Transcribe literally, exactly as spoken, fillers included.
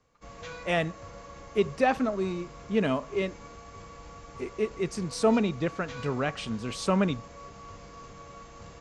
And it definitely, you know, it, it it's in so many different directions. There's so many